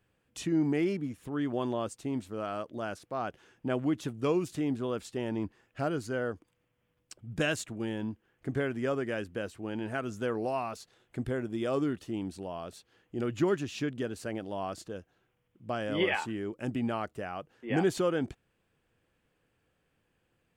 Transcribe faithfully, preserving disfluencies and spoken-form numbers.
two, maybe three one-loss teams for that last spot. Now, which of those teams are left standing? How does their best win compared to the other guy's best win, and how does their loss compare to the other team's loss? You know, Georgia should get a second loss to, by L S U yeah. and be knocked out. Yeah. Minnesota and